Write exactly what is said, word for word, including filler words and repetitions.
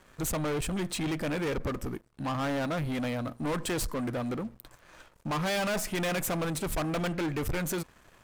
సమావేశంలో ఈ చీలిక అనేది ఏర్పడుతుంది. మహాయాన హీనయాన నోట్ చేసుకోండి ఇది అందరూ. మహాయాన హీనయానకు సంబంధించిన ఫండమెంటల్ డిఫరెన్సెస్